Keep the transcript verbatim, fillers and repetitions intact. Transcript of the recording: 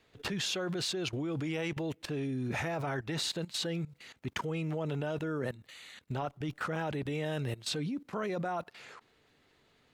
two services, we'll be able to have our distancing between one another and not be crowded in. And so you pray about